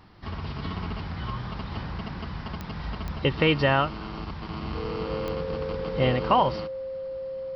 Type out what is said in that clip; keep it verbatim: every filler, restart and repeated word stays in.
It fades out, and it calls.